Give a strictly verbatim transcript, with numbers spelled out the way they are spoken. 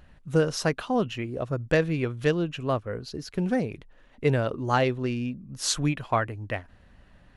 The psychology of a bevy of village lovers is conveyed in a lively, sweethearting dance.